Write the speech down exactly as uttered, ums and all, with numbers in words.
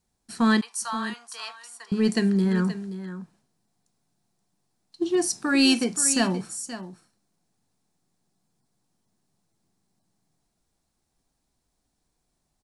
Find its own depth and rhythm now. Rhythm now. To just breathe, just itself. breathe itself.